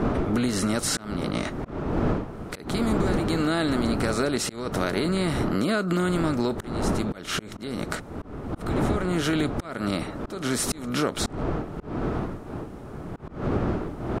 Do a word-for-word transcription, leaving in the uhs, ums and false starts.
близнец сомнения. Какими бы оригинальными ни казались его творения, ни одно не могло принести больших денег. В Калифорнии жили парни, тот же Стив Джобс.